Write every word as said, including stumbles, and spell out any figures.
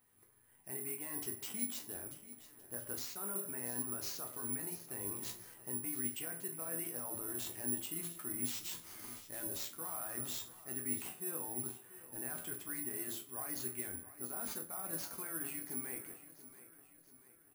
And he began to teach them that the Son of Man must suffer many things and be rejected by the elders and the chief priests and the scribes, and to be killed, and after three days rise again. So that's about as clear as you can make it.